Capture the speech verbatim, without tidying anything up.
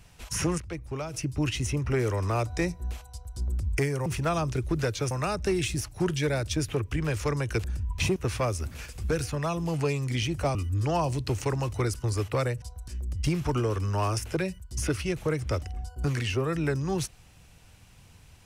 Sunt speculații pur și simplu eronate. În final am trecut de această eronată e și scurgerea acestor prime forme cât și în fază. Personal mă voi îngriji ca nu a avut o formă corespunzătoare timpurilor noastre să fie corectat. Îngrijorările nu